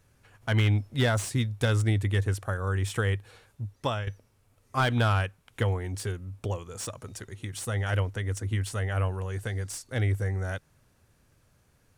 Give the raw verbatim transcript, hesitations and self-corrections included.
I mean, yes, he does need to get his priorities straight, but I'm not going to blow this up into a huge thing. I don't think it's a huge thing. I don't really think it's anything that